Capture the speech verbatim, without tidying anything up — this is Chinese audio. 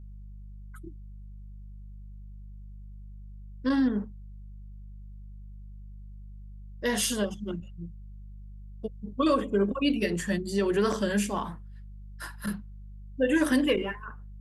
嗯，哎，是的，是的，是的，我有学过一点拳击，我觉得很爽，对，就是很解压。